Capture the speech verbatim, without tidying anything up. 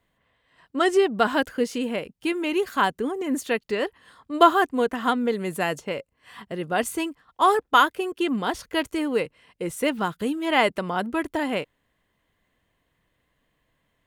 مجھے بہت خوشی ہے کہ میری خاتون انسٹرکٹر بہت متحمل مزاج ہے۔ ریورسنگ اور پارکنگ کی مشق کرتے ہوئے اس سے واقعی میرا اعتماد بڑھتا ہے۔